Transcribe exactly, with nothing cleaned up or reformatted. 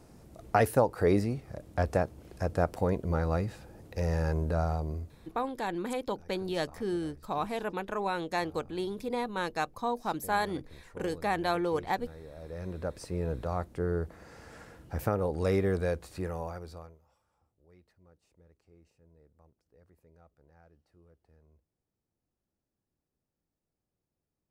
I felt crazy at that at that point in my life, and um, ป้องกันไม่ให้ตกเป็นเหยื่อคือขอให้ระมัดระวังการกดลิงก์ที่แนบมากับข้อความสั้นหรือการดาวน์โหลดแอป I ended up seeing a doctor. I found out later that you know I was on way too much medication. They bumped everything up and added to it, and